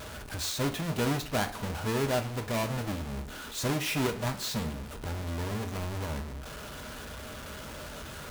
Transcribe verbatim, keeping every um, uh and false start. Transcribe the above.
As Satan gazed back when hurled out of the Garden of Eden, so she at that scene upon the lawn of Rome.